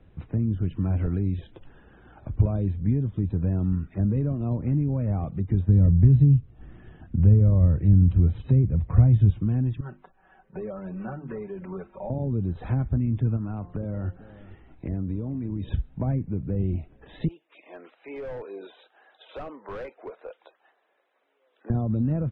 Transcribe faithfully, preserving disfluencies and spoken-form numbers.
of things which matter least applies beautifully to them, and they don't know any way out because they are busy. They are into a state of crisis management. They are inundated with all that is happening to them out there, and the only respite that they seek and feel is some break with it. Now, the net